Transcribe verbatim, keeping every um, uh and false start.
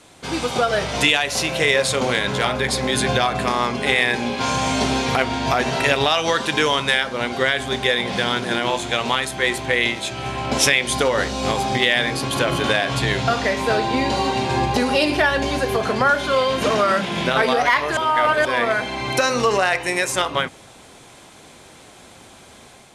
People spell it D I C K S O N, john dixon music dot com, and I, I had a lot of work to do on that, but I'm gradually getting it done, and I've also got a MySpace page, same story. I'll be adding some stuff to that too. Okay, so you do any kind of music for commercials, or Not are you an actor? Or? Done a little acting, that's not my